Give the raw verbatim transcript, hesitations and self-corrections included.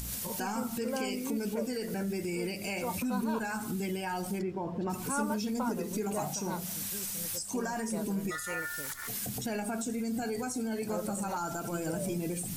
perché come potete ben vedere è più dura delle altre ricotte, ma semplicemente perché io la faccio scolare sotto un piano, cioè la faccio diventare quasi una ricotta salata poi alla fine, per